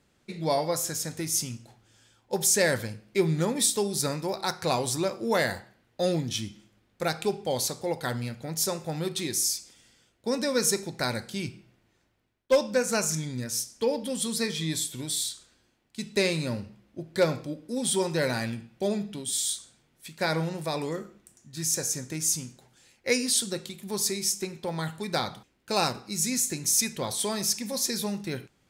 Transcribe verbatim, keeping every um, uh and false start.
igual a sessenta e cinco. Observem, eu não estou usando a cláusula where, onde, para que eu possa colocar minha condição, como eu disse. Quando eu executar aqui, todas as linhas, todos os registros que tenham o campo uso underline pontos ficarão no valor de sessenta e cinco. É isso daqui que vocês têm que tomar cuidado. Claro, existem situações que vocês vão ter